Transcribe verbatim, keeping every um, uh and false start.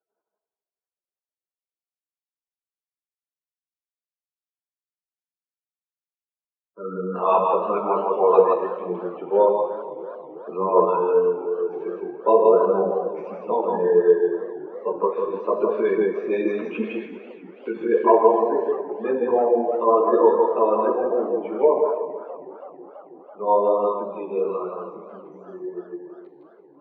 Euh, ah, personnellement, je crois à des questions, tu vois, genre, euh, c'est pas vraiment excitant, mais ça, ça te fait, c'est typique, ça te fait avancer, même quand t'as des moments, tu vois, genre, tu dis,